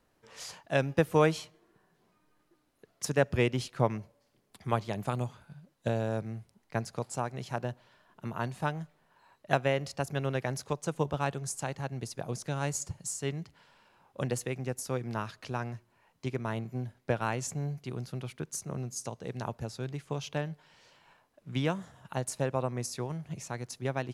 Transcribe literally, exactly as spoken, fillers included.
Ähm, bevor ich zu der Predigt komme, möchte ich einfach noch ähm, ganz kurz sagen, ich hatte am Anfang erwähnt, dass wir nur eine ganz kurze Vorbereitungszeit hatten, bis wir ausgereist sind und deswegen jetzt so im Nachklang die Gemeinden bereisen, die uns unterstützen und uns dort eben auch persönlich vorstellen. Wir als Velberter Mission, ich sage jetzt wir, weil ich